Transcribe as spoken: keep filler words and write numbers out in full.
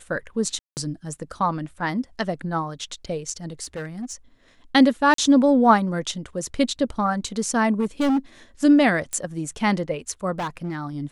Frankfurt was chosen as the common friend of acknowledged taste and experience, and a fashionable wine merchant was pitched upon to decide with him the merits of these candidates for bacchanalian